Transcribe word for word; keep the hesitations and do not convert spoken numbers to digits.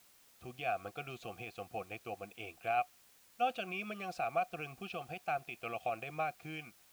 ทุกอย่างมันก็ดูสมเหตุสมผลในตัวมันเองครับนอกจากนี้มันยังสามารถตรึงผู้ชมให้ตามติดตัวละครได้มากขึ้น